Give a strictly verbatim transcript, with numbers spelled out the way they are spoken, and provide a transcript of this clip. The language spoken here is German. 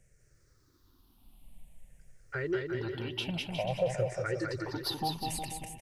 Eine in der deutschen Sprache verbreitete Kurzform ist